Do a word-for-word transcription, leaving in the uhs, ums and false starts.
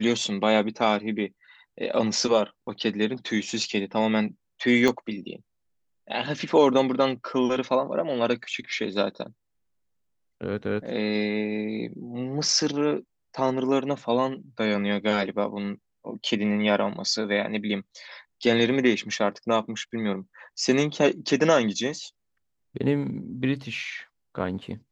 Biliyorsun bayağı bir tarihi bir e, anısı var o kedilerin. Tüysüz kedi. Tamamen tüy yok bildiğin. Yani hafif oradan buradan kılları falan var ama onlar da küçük bir şey zaten. Evet, evet. E, Mısır tanrılarına falan dayanıyor galiba bunun o kedinin yaranması veya ne bileyim genleri mi değişmiş artık ne yapmış bilmiyorum. Senin ke- kedin hangi cins? Benim British kanki.